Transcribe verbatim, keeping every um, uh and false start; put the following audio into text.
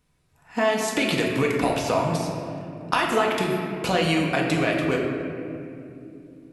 And speaking of Britpop songs, I'd like to play you a duet with